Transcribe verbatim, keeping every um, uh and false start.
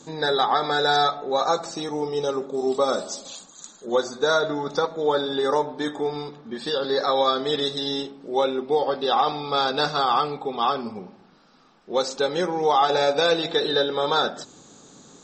إن العمل وأكثروا من القربات وازدادوا تقوى لربكم بفعل أوامره والبعد عما نهى عنكم عنه واستمروا على ذلك إلى الممات